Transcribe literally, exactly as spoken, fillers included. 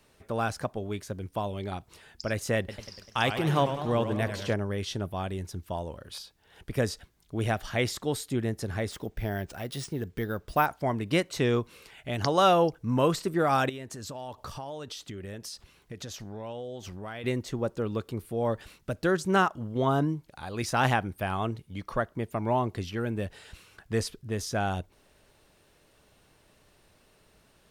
The last couple of weeks I've been following up, but I said, I can help grow the next generation of audience and followers because we have high school students and high school parents. I just need a bigger platform to get to. And hello, most of your audience is all college students. It just rolls right into what they're looking for. But there's not one, at least I haven't found, you correct me if I'm wrong, because you're in the this this uh